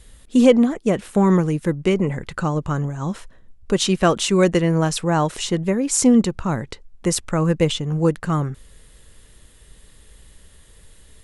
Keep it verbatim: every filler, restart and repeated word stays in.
He had not yet formally forbidden her to call upon Ralph, but she felt sure that unless Ralph should very soon depart, this prohibition would come.